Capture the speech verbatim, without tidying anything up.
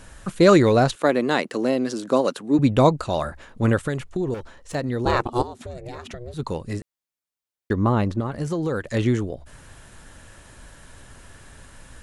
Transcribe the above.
Her failure last Friday night to land Missus Gullett's ruby dog collar when her French poodle sat in your lap all through the Astro musical is your mind not as alert as usual.